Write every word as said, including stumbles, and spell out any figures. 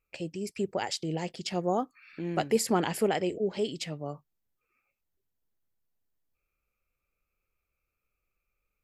okay, these people actually like each other. Mm. But this one, I feel like they all hate each other.